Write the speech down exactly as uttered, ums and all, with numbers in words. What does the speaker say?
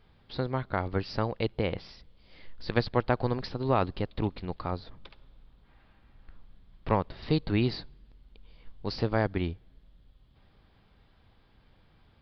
Opções marcar, versão E T S. Você vai suportar com o nome que está do lado, que é truque no caso. Pronto, feito isso, você vai abrir